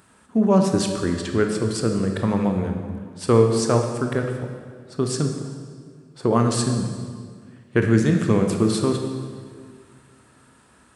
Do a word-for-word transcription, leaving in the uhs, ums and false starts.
Who was this priest who had so suddenly come among them, so self-forgetful, so simple, so unassuming, yet whose influence was so